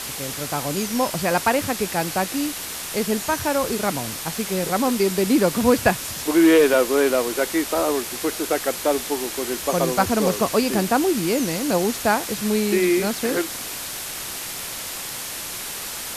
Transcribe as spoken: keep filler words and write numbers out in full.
porque el protagonismo, o sea, la pareja que canta aquí es el pájaro y Ramón. Así que, Ramón, bienvenido, ¿cómo estás? Muy bien, Almudena, pues aquí estábamos dispuestos a cantar un poco con el pájaro. Con el pájaro moscón. Oye, sí. Canta muy bien, ¿eh? Me gusta, es muy, sí, no sé... El...